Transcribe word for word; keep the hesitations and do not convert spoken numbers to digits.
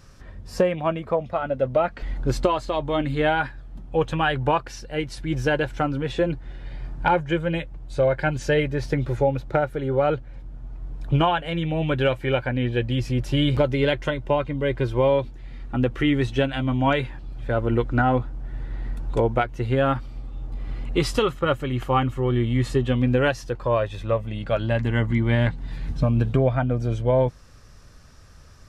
Same honeycomb pattern at the back. The start start button here, automatic box, eight speed Z F transmission. I've driven it, so I can say this thing performs perfectly well. Not at any moment did I feel like I needed a D C T. Got the electronic parking brake as well, and the previous gen M M I. If you have a look now, go back to here, it's still perfectly fine for all your usage. I mean, the rest of the car is just lovely. You got leather everywhere. It's on the door handles as well.